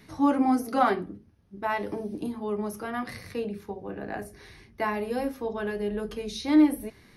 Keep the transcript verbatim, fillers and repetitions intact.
هرمزگان، بله اون این هرمزگان هم خیلی فوق العاده است. دریای فوق العاده، لوکیشن